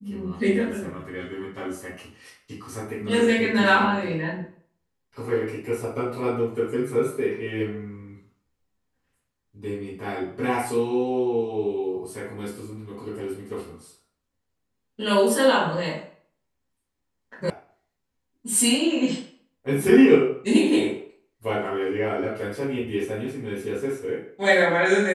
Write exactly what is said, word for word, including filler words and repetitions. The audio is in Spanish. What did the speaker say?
qué mamera ese material de metal, o sea, qué, qué cosa Yo sé que tecnológica no la que... vas a adivinar. Fue qué cosa tan random te pensaste. Em, de metal, brazo, o sea, como estos donde uno coloca los micrófonos. Lo usa la mujer. Sí. ¿En serio? Sí. Bueno, había llegado a la plancha ni en diez años y me decías eso, ¿eh? Bueno, por eso te